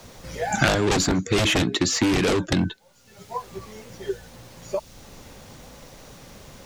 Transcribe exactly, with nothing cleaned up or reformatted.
I was impatient to see it opened.